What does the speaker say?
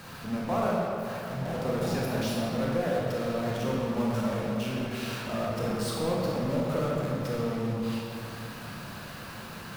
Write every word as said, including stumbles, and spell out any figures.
Одна пара, которая все знают, что она дорогая, это Jordan One Travis Scott, Mocha, это